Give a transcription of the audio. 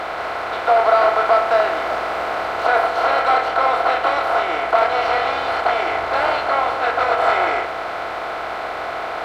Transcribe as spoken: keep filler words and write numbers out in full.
Dobra obywateli, przestrzegać konstytucji, panie Zieliński, tej konstytucji.